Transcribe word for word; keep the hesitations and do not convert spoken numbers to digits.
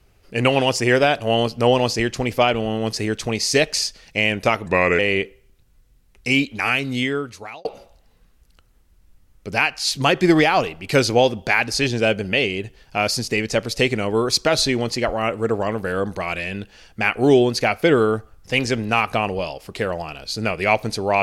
And no one wants to hear that. No one wants, no one wants to hear twenty-five. No one wants to hear twenty-six and talk about a eight, nine-year drought. But that might be the reality because of all the bad decisions that have been made uh, since David Tepper's taken over, especially once he got rid of Ron Rivera and brought in Matt Rule and Scott Fitterer. Things have not gone well for Carolina. So, no, the offensive roster